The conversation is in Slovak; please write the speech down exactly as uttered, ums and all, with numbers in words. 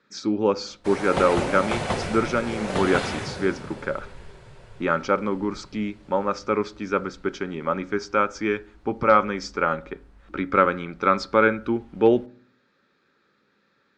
súhlas s požiadavkami s držaním horiacich sviec v rukách. Ján Čarnogurský mal na starosti zabezpečenie manifestácie po právnej stránke. Pripravením transparentu bol